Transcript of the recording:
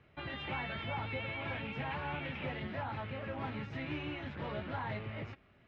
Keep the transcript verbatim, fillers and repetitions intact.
It's five o'clock, everyone in town is getting dark. Everyone you see is full of life. It's